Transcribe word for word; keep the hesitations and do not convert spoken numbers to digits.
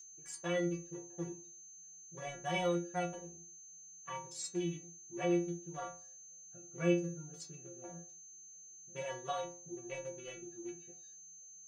expanded to a point where they are traveling at a speed relative to us of greater than the speed of light, their light will never be able to reach us.